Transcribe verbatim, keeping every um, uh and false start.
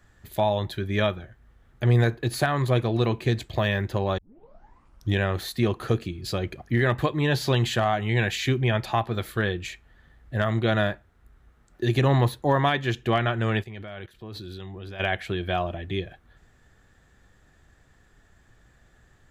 fall into the other. I mean, that it sounds like a little kid's plan to, like, you know, steal cookies. Like, you're gonna put me in a slingshot and you're gonna shoot me on top of the fridge, and I'm gonna, like, it almost, or am I just, do I not know anything about explosives, and was that actually a valid idea?